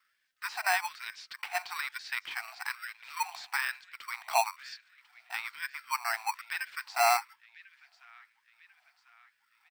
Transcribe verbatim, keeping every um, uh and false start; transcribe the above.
This enables us to cantilever sections and long spans between columns. Now you might be wondering what the benefits are.